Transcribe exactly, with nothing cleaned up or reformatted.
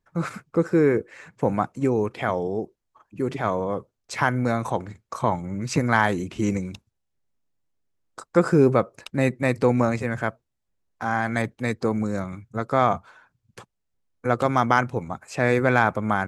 ก็คือผมอะอยู่แถวอยู่แถวชานเมืองของของเชียงรายอีกทีหนึ่งก็คือแบบในในตัวเมืองใช่ไหมครับอ่าในในตัวเมืองแล้วก็แล้วก็มาบ้านผมอะใช้เวลาประมาณ